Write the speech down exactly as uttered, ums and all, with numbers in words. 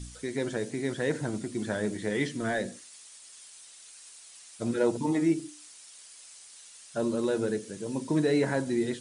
كده كده مش هي- كده كده مش هيفهم الفكره، مش هي- مش هيعيش معاك. اما لو كوميدي، الله الله يبارك لك، اما الكوميدي اي حد بيعيش